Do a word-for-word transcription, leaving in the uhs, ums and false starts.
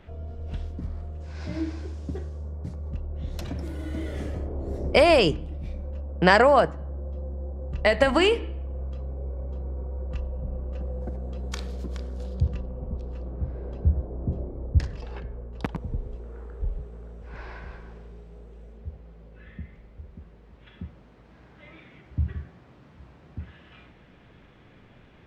Эй, народ, это вы?